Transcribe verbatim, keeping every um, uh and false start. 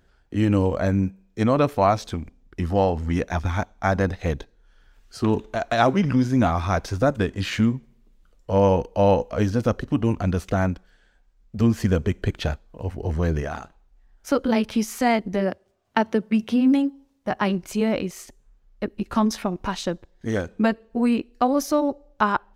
you know, and in order for us to evolve, we have added head. So are we losing our heart? Is that the issue? Or, or is it that people don't understand, don't see the big picture of, of where they are? So like you said, the at the beginning, the idea is, it, it comes from passion. Yeah. But we also are